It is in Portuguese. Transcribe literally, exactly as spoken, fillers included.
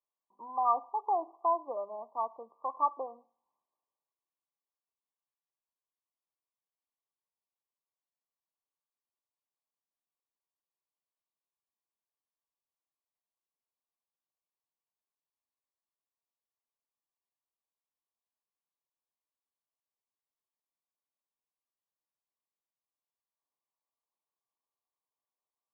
uma ótima coisa de fazer, né? Só tem que focar bem.